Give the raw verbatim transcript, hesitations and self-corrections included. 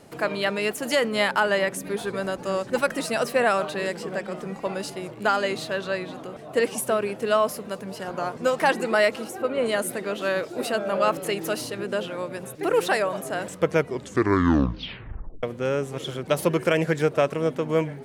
Mijamy je codziennie, ale jak spojrzymy na to, no faktycznie otwiera oczy, jak się tak o tym pomyśli dalej, szerzej, że to tyle historii, tyle osób na tym siada. No każdy ma jakieś wspomnienia z tego, że usiadł na ławce i coś się wydarzyło, więc poruszające. Spektakl otwierający. Prawda, zwłaszcza, że dla osoby, która nie chodzi do teatru, no to byłem